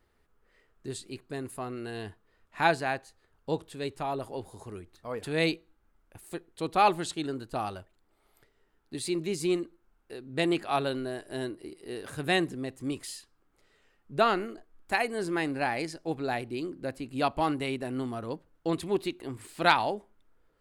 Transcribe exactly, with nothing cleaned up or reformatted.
Dus ik ben van uh, huis uit ook tweetalig opgegroeid. Oh, ja. Twee ver, totaal verschillende talen. Dus in die zin uh, ben ik al een, een, een, uh, gewend met mix. Dan, tijdens mijn reis, opleiding, dat ik Japan deed en noem maar op, ontmoet ik een vrouw